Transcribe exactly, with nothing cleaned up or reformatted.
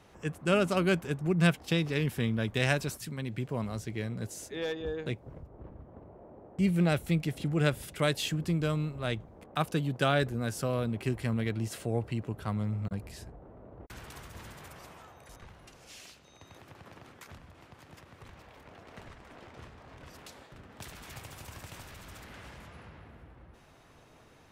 It, no, it's all good. It wouldn't have changed anything. Like, they had just too many people on us again. It's yeah, yeah, yeah. Like, even I think if you would have tried shooting them, like, after you died, and I saw in the kill cam, like, at least four people coming, like...